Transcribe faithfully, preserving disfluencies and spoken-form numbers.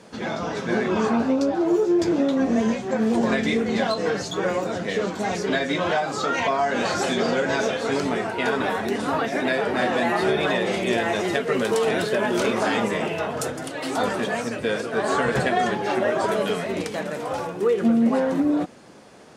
Yeah, very Maybe, yeah. Okay. And I've even gotten so far as to learn how to tune my piano. And, I, and I've been tuning it in the temperament in seventeen ninety. So the, the, the sort of temperament Schubert would have known.